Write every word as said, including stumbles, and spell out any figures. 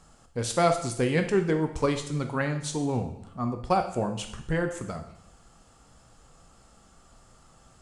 As fast as they entered, they were placed in the grand saloon, on the platforms prepared for them.